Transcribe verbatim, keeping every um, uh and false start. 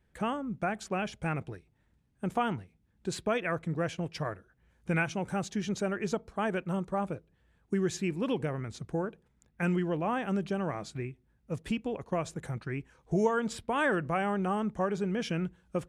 com backslash panoply. And finally, despite our congressional charter, the National Constitution Center is a private nonprofit. We receive little government support, and we rely on the generosity of people across the country who are inspired by our nonpartisan mission of